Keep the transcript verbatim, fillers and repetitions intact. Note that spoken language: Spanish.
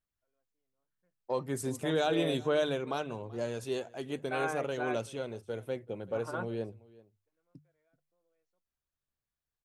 O que se Como inscribe alguien y juega el hermano. Ya, ya, sí, hay que tener esas ah, exacto. regulaciones. Perfecto, me parece Ajá. muy bien.